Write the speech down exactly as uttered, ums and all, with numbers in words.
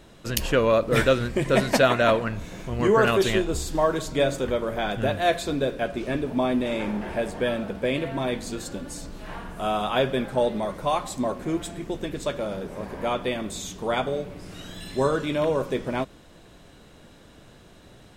doesn't show up or doesn't doesn't sound out when, when we're pronouncing it. You are officially the smartest guest I've ever had. Mm. That accent at, at the end of my name has been the bane of my existence. Uh, I've been called Marcox, Marcooks. People think it's like a like a goddamn Scrabble word, you know, or if they pronounce